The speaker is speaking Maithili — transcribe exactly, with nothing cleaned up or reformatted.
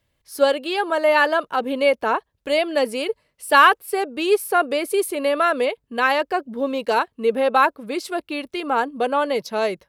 स्वर्गीय मलयालम अभिनेता प्रेम नजीर सात सए बीस सँ बेसी सिनेमामे नायकक भूमिका निभयबाक विश्व कीर्तिमान बनौने छथि।